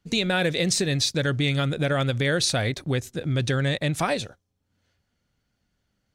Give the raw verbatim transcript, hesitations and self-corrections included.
the amount of incidents that are being on the, that are on the V A E R site with Moderna and Pfizer.